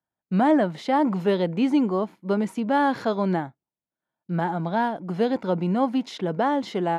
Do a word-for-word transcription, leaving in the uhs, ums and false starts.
מה לבשה גברת דיזינגוף במסיבה האחרונה? מה אמרה גברת רבינוביץ' לבעל שלה